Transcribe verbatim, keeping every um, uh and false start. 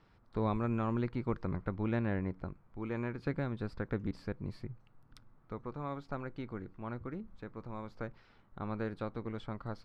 তো আমরা নর্মালি কী করতাম, একটা বুলিয়ান অ্যারে নিতাম। বুলিয়ান অ্যারের জায়গায় আমি জাস্ট একটা বিট সেট নিছি। তো প্রথম অবস্থায় আমরা কী করি, মনে করি যে প্রথম অবস্থায় আমাদের যতগুলো সংখ্যা আছে